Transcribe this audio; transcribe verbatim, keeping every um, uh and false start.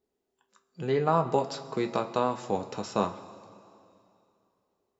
Leila bought Kueh Dadar For Thursa